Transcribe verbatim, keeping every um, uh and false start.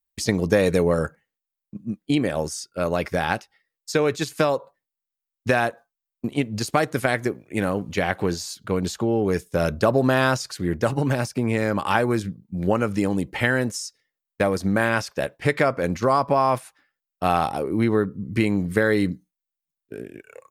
single day there were emails uh, like that. So it just felt that it, despite the fact that, you know, Jack was going to school with uh, double masks, we were double masking him. I was one of the only parents that was masked at pickup and drop off. Uh, we were being very uh,